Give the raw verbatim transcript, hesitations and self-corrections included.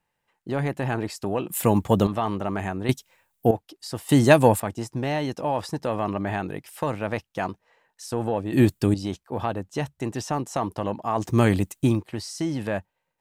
Jag heter Henrik Ståhl från podden Vandra med Henrik och Sofia var faktiskt med i ett avsnitt av Vandra med Henrik förra veckan. Så var vi ute och gick och hade ett jätteintressant samtal om allt möjligt inklusive